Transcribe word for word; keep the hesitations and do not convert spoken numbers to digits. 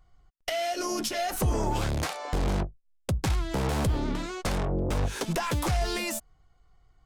E luce fu da quelli